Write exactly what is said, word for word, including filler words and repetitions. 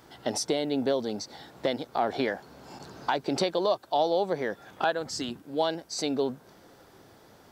and standing buildings than are here. I can take a look all over here. I don't see one single